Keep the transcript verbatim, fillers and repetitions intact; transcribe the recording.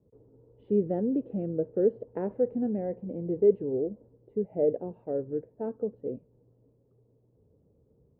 She then became the first African-American individual to head a Harvard faculty.